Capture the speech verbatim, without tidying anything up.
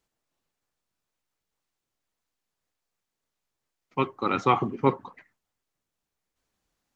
فكر يا صاحبي، فكر.